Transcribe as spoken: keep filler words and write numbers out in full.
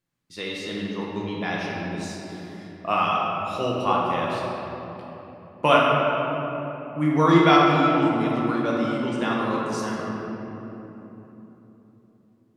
Isaiah Simmons or Boogie bashing this uh, whole podcast. But we worry about the Eagles. We have to worry about the Eagles down the road in December.